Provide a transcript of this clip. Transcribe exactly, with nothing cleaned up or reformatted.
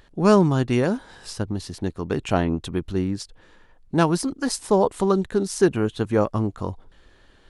"Well, my dear," said Missus Nickleby, trying to be pleased, "now isn't this thoughtful and considerate of your uncle?"